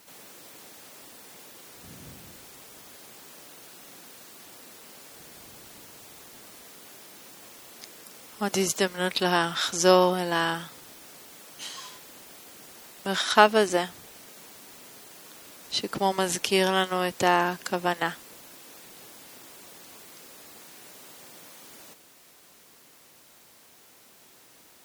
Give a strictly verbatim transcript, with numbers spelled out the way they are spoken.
עוד הזדמנות לחזור אל המרחב הזה, שכמו מזכיר לנו את הכוונה.